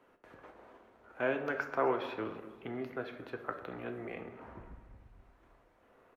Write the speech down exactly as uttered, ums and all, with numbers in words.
A jednak stało się i nic na świecie faktu nie odmieni.